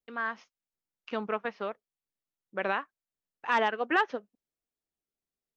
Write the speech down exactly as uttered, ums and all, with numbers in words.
más que un profesor, ¿verdad? A largo plazo.